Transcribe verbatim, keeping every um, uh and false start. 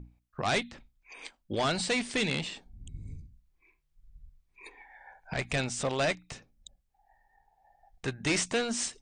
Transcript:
right? Once I finish, I can select the distance